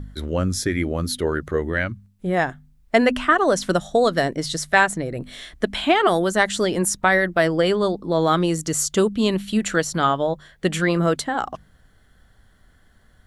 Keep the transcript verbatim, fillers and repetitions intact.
One city, one story program. Yeah. And the catalyst for the whole event is just fascinating. The panel was actually inspired by Leila Lalami's dystopian futurist novel, The Dream Hotel.